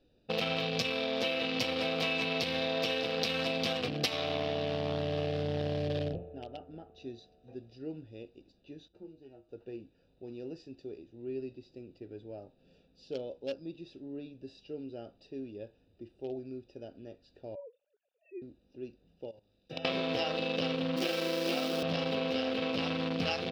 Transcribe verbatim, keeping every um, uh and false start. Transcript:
Now that matches the drum hit, it just comes in off the beat. When you listen to it, it's really distinctive as well. So let me just read the strums out to you before we move to that next chord. Two, three, four.